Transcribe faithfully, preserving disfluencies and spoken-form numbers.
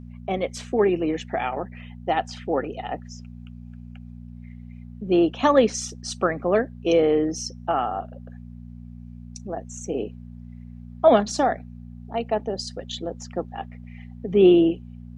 and it's forty liters per hour. That's forty x. The Kelly s- sprinkler is, uh, let's see. Oh, I'm sorry. I got those switched. Let's go back. The